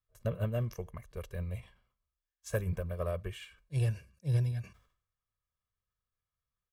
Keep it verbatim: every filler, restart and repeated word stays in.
Nem, nem, nem fog megtörténni. Szerintem legalábbis. Igen, igen, igen.